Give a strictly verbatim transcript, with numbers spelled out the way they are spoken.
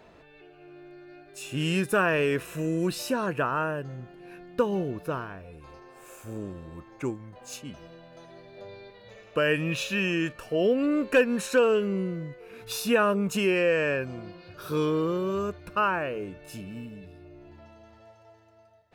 棋在釜下燃，豆在釜中泣。本是同根生，相煎何太急。